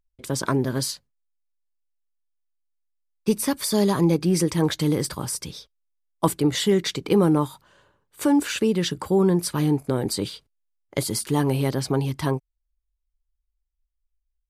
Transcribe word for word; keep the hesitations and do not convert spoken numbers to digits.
etwas anderes. Die Zapfsäule an der Dieseltankstelle ist rostig. Auf dem Schild steht immer noch fünf schwedische Kronen zweiundneunzig. Es ist lange her, dass man hier tankt.